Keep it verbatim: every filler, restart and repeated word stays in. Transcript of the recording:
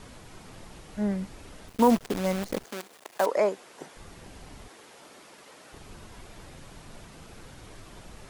مم. ممكن يعني، مش أكيد، أوقات.